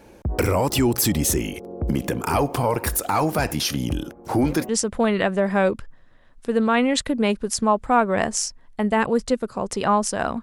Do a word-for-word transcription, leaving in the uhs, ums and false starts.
Radio Zürichsee mit dem Aupark zu Auwedischwil. Disappointed of their hope, for the miners could make but small progress, and that with difficulty also.